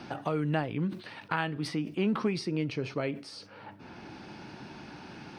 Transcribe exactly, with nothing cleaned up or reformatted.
own name, and we see increasing interest rates